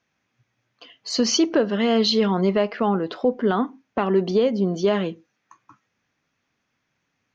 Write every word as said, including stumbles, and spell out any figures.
Ceux-ci peuvent réagir en évacuant le trop-plein par le biais d'une diarrhée.